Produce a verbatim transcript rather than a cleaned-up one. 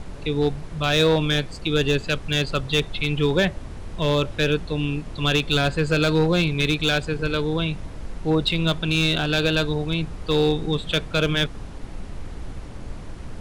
कि वो bio maths की वजह से अपने सब्जेक्ट चेंज हो गए और फिर तुम तुम्हारी क्लासेस अलग हो गई, मेरी क्लासेस अलग हो गई, कोचिंग अपनी अलग अलग हो गई, तो उस चक्कर में